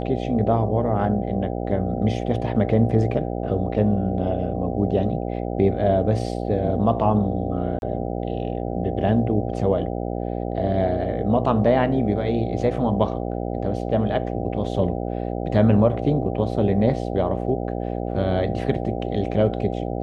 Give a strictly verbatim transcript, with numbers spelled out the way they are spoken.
الكيتشنج ده عبارة عن انك مش بتفتح مكان فيزيكال او مكان آه، موجود يعني، بيبقى بس آه، مطعم آه، ببراند وبتسوق له. آه، المطعم ده يعني بيبقى ايه زي في مطبخك، انت بس بتعمل اكل وتوصله، بتعمل ماركتينج وتوصل للناس بيعرفوك. فدي فكرة الكلاود كيتشن.